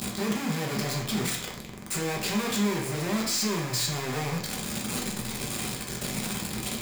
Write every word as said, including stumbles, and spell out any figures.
I do have it as a gift, for I cannot live without seeing Snow White.